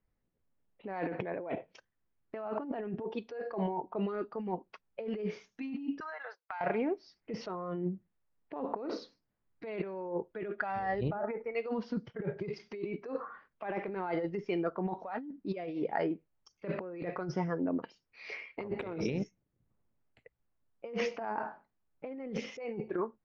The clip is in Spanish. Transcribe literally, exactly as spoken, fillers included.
Claro, claro. Bueno, te voy a contar un poquito de cómo, cómo, cómo el espíritu de los barrios, que son pocos, pero, pero cada Ok. barrio tiene como su propio espíritu para que me vayas diciendo como cuál y ahí, ahí te puedo ir aconsejando más. Ok. Entonces, está en el centro.